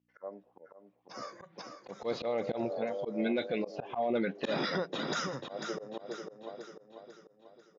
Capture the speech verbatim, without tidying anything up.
فهمت فهمت طب كويس أوي، أنا كده ممكن آخد منك النصيحة وأنا مرتاح يعني.